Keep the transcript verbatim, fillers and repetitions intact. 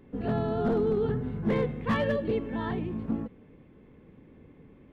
Go, the sky will be bright.